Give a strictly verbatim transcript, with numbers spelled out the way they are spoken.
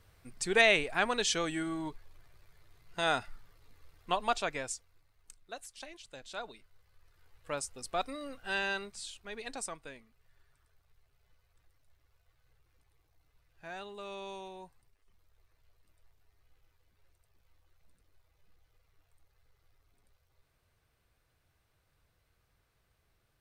Today I'm gonna show you... Huh. Not much, I guess. Let's change that, shall we? Press this button and maybe enter something. Hello...